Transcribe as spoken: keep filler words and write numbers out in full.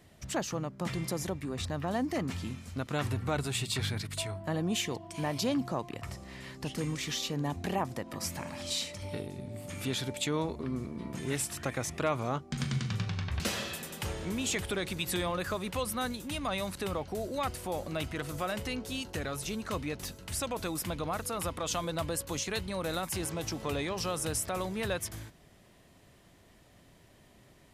Przeszło no po tym, co zrobiłeś na walentynki. Naprawdę, bardzo się cieszę, Rybciu. Ale misiu, na Dzień Kobiet to ty musisz się naprawdę postarać. Yy, wiesz, Rybciu, jest taka sprawa... Misie, które kibicują Lechowi Poznań, nie mają w tym roku łatwo. Najpierw walentynki, teraz Dzień Kobiet. W sobotę ósmego marca zapraszamy na bezpośrednią relację z meczu Kolejorza ze Stalą Mielec.